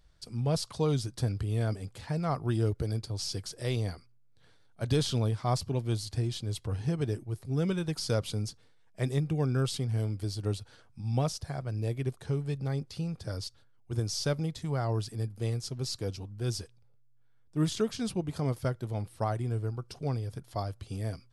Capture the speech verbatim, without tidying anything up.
must close at ten p m and cannot reopen until six a m Additionally, hospital visitation is prohibited with limited exceptions, and indoor nursing home visitors must have a negative COVID nineteen test within seventy-two hours in advance of a scheduled visit. The restrictions will become effective on Friday, November twentieth at five p m